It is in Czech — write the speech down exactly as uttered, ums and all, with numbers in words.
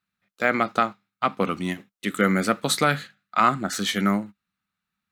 témata a podobně. Děkujeme za poslech a naslyšenou.